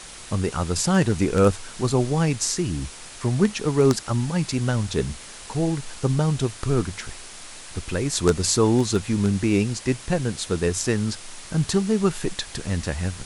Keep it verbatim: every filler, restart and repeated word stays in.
On the other side of the earth was a wide sea, from which arose a mighty mountain, called the Mount of Purgatory, the place where the souls of human beings did penance for their sins until they were fit to enter heaven.